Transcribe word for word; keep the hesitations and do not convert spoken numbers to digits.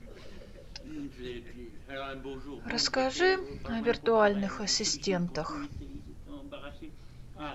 расскажи о виртуальных ассистентах